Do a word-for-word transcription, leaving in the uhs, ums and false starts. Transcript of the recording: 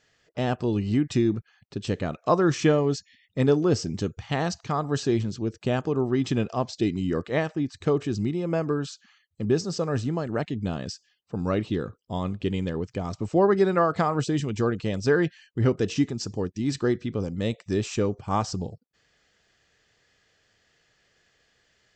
Apple, YouTube to check out other shows, and to listen to past conversations with Capital Region and Upstate New York athletes, coaches, media members, and business owners you might recognize from right here on Getting There with Goss. Before we get into our conversation with Jordan Canzeri, we hope that you can support these great people that make this show possible.